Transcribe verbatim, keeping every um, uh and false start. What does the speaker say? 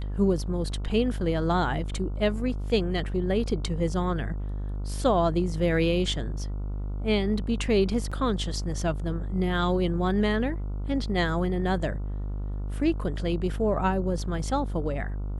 who was most painfully alive to everything that related to his honor, saw these variations, and betrayed his consciousness of them now in one manner and now in another, frequently before I was myself aware,